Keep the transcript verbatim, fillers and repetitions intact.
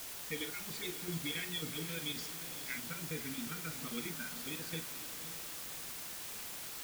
Celebramos el cumpleaños de una de mis cantantes, de mis bandas favoritas. Hoy es el